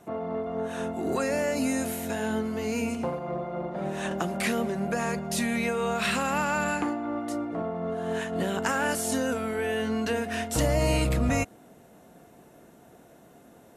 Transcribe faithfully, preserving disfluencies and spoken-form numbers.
Where you found me, I'm coming back to your heart. Now I surrender. Take me.